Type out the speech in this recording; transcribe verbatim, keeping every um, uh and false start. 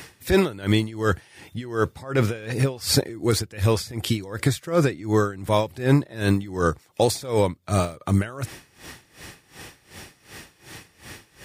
Finland. I mean, you were you were part of the Hels- was it the Helsinki Orchestra that you were involved in, and you were also a, a, a marathon.